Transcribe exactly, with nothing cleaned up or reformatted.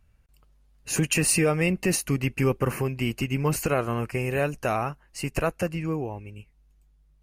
Successivamente studi più approfonditi dimostrarono che in realtà si tratta di due uomini.